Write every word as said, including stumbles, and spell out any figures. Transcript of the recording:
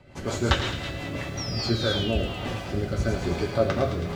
少しずつ小さいものを積み重ねていけたらなと思います。